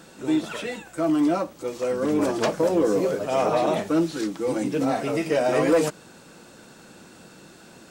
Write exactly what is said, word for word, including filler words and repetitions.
He's cheap coming up because I wrote on Polaroid. Uh-huh. It's expensive going back. He did, uh,